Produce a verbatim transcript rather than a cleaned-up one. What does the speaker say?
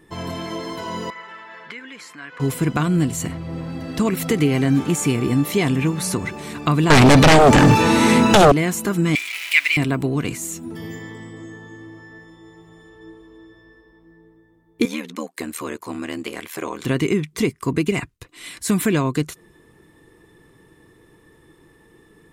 Du lyssnar på Förbannelse, tolfte delen i serien Fjällrosor av Laila Branden, inläst av mig, Gabriella Boris. I ljudboken förekommer en del föråldrade uttryck och begrepp som förlaget